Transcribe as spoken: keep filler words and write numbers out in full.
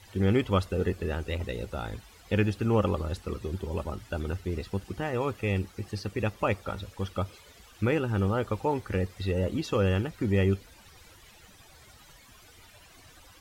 me nyt vasta yritetään tehdä jotain. Erityisesti nuorella naistella tuntuu olevan tämmöinen fiilis, mutta kun tämä ei oikein itse asiassa pidä paikkaansa, koska meillähän on aika konkreettisia ja isoja ja näkyviä juttuja.